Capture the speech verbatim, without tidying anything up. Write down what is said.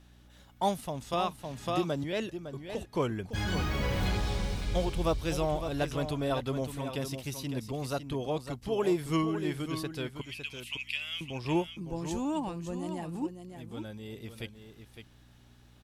En fanfare, fanfare d'Emmanuel Courcol. On retrouve à présent l'adjointe au maire de Montflanquin, c'est Christine Gonzato-Roch pour les vœux, les vœux de cette commune. Bonjour. Bonjour, bonne année à vous. Et bonne année, effectivement.